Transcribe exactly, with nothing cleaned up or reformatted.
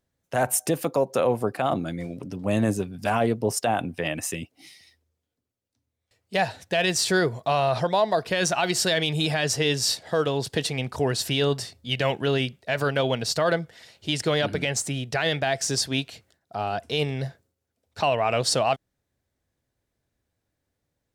that's difficult to overcome. I mean, the win is a valuable stat in fantasy. Yeah, that is true. Uh, German Marquez, obviously, I mean, he has his hurdles pitching in Coors Field. You don't really ever know when to start him. He's going up mm-hmm. against the Diamondbacks this week uh, in Colorado. So